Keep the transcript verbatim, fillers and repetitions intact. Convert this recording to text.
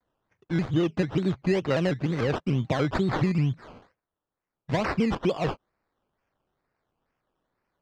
Ich würde natürlich dir gerne den ersten Ball zuschieben. Was nimmst du als